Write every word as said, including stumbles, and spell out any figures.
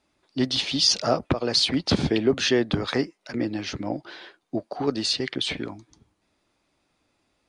L'édifice a par la suite fait l'objet de réaménagements au cours des siècles suivants.